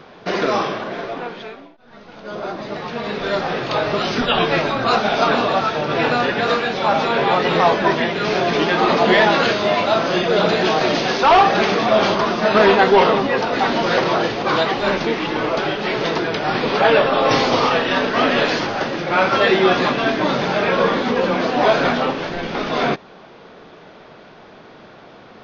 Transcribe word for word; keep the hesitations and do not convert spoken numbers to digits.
Co? No i na głowę.